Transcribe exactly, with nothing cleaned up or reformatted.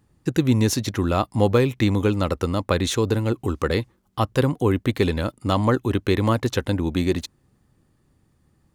രാജ്യത്ത് വിന്യസിച്ചിട്ടുള്ള മൊബൈൽ ടീമുകൾ നടത്തുന്ന പരിശോധനകൾ ഉൾപ്പെടെ അത്തരം ഒഴിപ്പിക്കലിന് നമ്മൾ ഒരു പെരുമാറ്റച്ചട്ടം രൂപീകരിച്ചിട്ടുണ്ട്.